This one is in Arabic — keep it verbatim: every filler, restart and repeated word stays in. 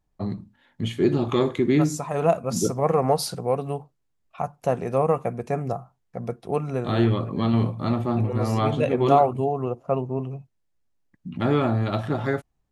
أم- مش في ايدها قرار كبير. بس حي... لا بس ب... بره مصر برضو حتى الإدارة كانت بتمنع، كانت بتقول لل- ايوه، ما انا انا فاهمك، انا للمنظمين عشان لا كده بقول امنعوا لك. دول ودخلوا دول. ايوه، يعني اخر حاجه